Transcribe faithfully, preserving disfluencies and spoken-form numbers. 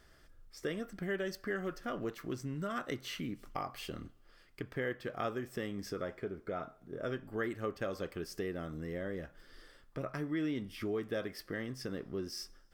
staying at the Paradise Pier Hotel, which was not a cheap option compared to other things that I could have got, other great hotels I could have stayed on in the area. But I really enjoyed that experience, and it was